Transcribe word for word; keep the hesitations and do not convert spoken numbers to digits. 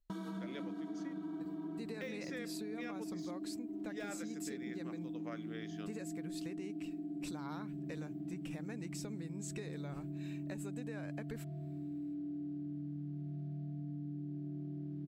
Καλή αποτίμηση. Det der med, at de søger mig som voksen, der kan sige til dem, jamen, det der skal du slet ikke klare, eller det kan man ikke som menneske, eller altså det der er bef-